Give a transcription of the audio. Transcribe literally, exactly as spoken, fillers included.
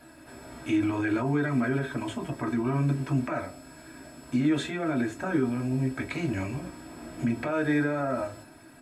y los de la U eran mayores que nosotros, particularmente un par. Y ellos iban al estadio, eran muy pequeños, ¿no? Mi padre era